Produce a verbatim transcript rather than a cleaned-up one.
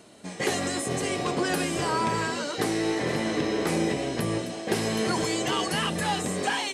in this deep oblivion. We don't have to stay.